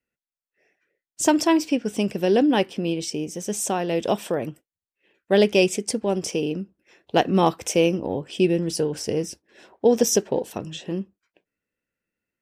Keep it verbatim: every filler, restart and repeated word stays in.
Sometimes people think of alumni communities as a siloed offering, relegated to one team, like marketing or human resources, or the support function.